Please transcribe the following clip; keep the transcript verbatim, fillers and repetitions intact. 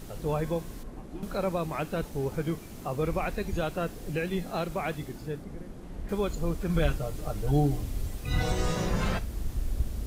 ተዋሂቦም ቀረባ መዓልታት ክውሕዱ ኣብ ኣርባዕተ ግዛታት ልዕሊ ኣርባዓ ዲግሪ ሴንቲግሬድ ክበጽሑ ትንበያታት ኣለዉ